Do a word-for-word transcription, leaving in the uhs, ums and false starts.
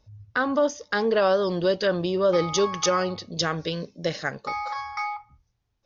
Ambos han grabado un dueto en vivo del Juke Joint Jumping de Hancock.